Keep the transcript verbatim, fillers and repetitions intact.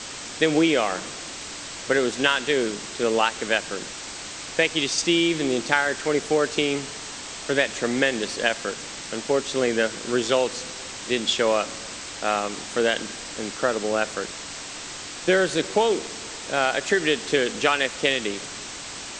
than we are, but it was not due to the lack of effort. Thank you to Steve and the entire twenty-four team for that tremendous effort. Unfortunately, the results didn't show up um, for that incredible effort. There's a quote uh, attributed to John F. Kennedy